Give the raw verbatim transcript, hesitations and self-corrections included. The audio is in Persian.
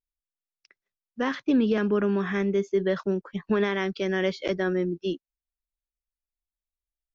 وقتی میگم برو مهندسی بخون هنرم کنارش ادامه میدی